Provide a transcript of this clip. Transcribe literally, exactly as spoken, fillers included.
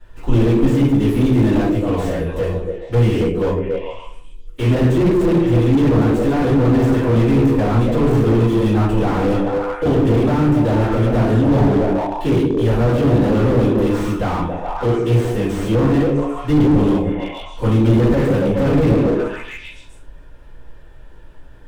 con i requisiti definiti nell'articolo sette. Ve li leggo. Emergenze di rilievo nazionale connesse con eventi calamitosi di origine naturale o derivanti dall'attività dell'uomo che, in ragione della loro intensità o estensione, devono, con immediatezza di intervento,